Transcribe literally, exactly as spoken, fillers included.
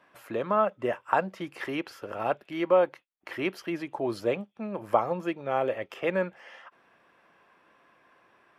Flemmer, der Antikrebs-Ratgeber, Krebsrisiko senken, Warnsignale erkennen.